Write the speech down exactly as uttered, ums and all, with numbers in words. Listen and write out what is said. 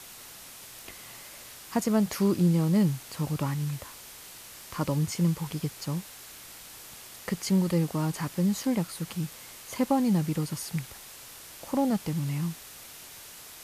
하지만 두 인연은 적어도 아닙니다. 다 넘치는 복이겠죠. 그 친구들과 잡은 술 약속이 세 번이나 미뤄졌습니다. 코로나 때문에요.